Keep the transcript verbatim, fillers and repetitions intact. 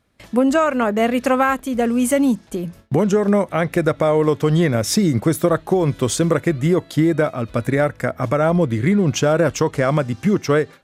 Buongiorno e ben ritrovati da Luisa Nitti. Buongiorno anche da Paolo Tognina. Sì, in questo racconto sembra che Dio chieda al patriarca Abramo di rinunciare a ciò che ama di più, cioè